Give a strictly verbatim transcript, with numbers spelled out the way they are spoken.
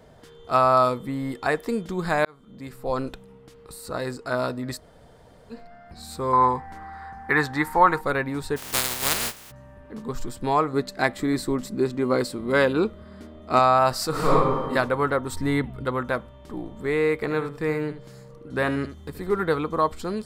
Uh, we I think do have the font size, uh, the so it is default. If I reduce it by one, it goes to small, which actually suits this device well. Uh, so yeah, double tap to sleep, double tap to wake and everything. Then if you go to developer options,